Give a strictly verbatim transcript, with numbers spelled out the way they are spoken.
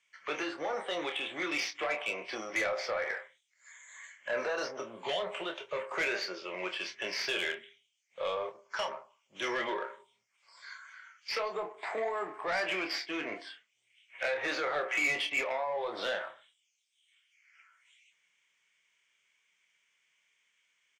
But there's one thing which is really striking to the outsider, and that is the gauntlet of criticism which is considered uh, common, de rigueur. So the poor graduate student at his or her PhD oral exam